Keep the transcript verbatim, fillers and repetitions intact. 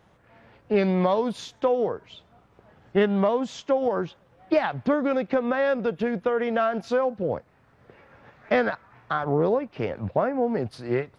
In most stores, in most stores, yeah, they're going to command the two thirty-nine sell point. And I really can't blame them. It's, it